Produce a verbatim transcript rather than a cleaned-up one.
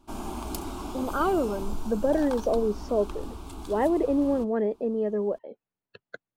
In Ireland, the butter is always salted. Why would anyone want it any other way?